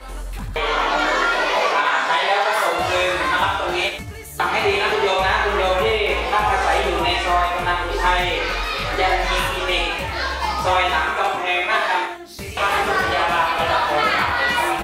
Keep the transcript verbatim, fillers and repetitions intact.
ใช้แล้วก็ส่งคืนนะครับตรงนี้ฟังให้ดีนะคุณโยมนะคุณโยมที่ท่านอาศัยอยู่ในซอยกำนันอุทัยยันมีคลินิกซอยหลังกำแพงหน้า